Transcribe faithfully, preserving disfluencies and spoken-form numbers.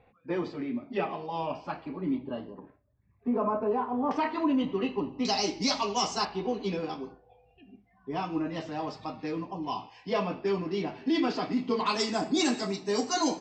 Deus lima. Ya Allah sakibun imitrajaru. Tiga mata ya Allah sakibun imitulikun. Tiga ay ya Allah sakibun inayamun. Ya ngunania saya wasqad deun Allah. Ya mad deun dina. Lima syahidtum alaina. Ninan kami teukan